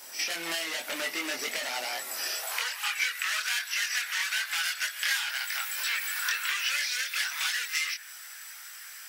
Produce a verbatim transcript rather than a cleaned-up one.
में या कमेटी में जिक्र आ रहा है। तो अभी दो हज़ार छह से दो हज़ार बारह तक क्या आ रहा था? दूसरा ये कि हमारे देश